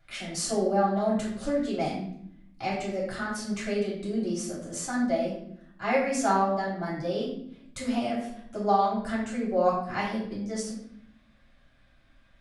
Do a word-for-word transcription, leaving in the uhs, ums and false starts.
so well known to clergymen. After the concentrated duties of the Sunday, I resolved on Monday to have the long country walk I had been dis-